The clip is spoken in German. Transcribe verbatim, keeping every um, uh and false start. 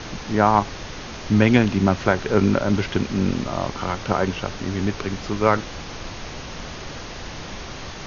ja, Mängeln, die man vielleicht in, in bestimmten äh, Charaktereigenschaften irgendwie mitbringt, zu sagen.